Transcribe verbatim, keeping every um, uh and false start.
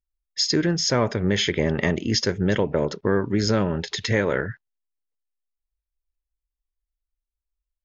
Students south of Michigan and east of Middlebelt were rezoned to Taylor.